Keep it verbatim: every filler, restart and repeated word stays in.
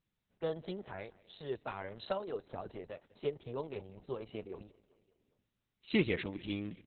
跟精彩是法人稍有调节的，先提供给您做一些留意。谢谢收听。